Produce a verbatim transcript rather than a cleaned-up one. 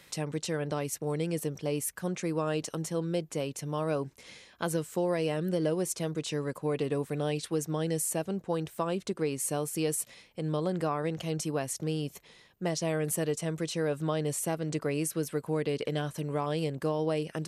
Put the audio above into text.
Temperature and ice warning is in place countrywide until midday tomorrow. As of four a m, the lowest temperature recorded overnight was minus seven point five degrees Celsius in Mullingar in County Westmeath. Met Éireann said a temperature of minus seven degrees was recorded in Athenry in Galway and